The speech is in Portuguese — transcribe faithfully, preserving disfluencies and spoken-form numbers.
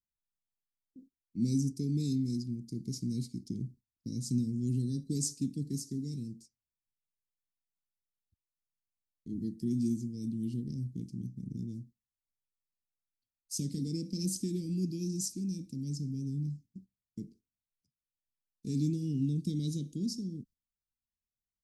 Mas o teu main mesmo, o teu personagem que tu fala assim, não, vou jogar com esse aqui porque esse aqui eu garanto. Eu acredito, o Vladimir jogar com ele também, é legal. Só que agora parece que ele mudou as skills, né? Ele tá mais roubado ainda. Ele não, não tem mais a poça?